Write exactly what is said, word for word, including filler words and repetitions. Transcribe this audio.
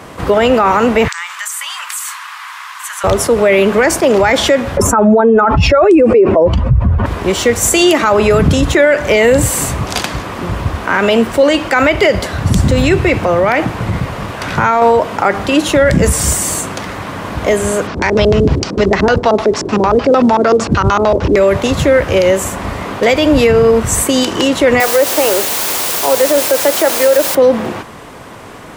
going on behind the scenes. This is also very interesting. Why should someone not show you people? You should see how your teacher is, I mean, fully committed to you people, right? How our teacher is, is I mean, with the help of its molecular models, how your teacher is letting you see each and everything. Oh, this is such a beautiful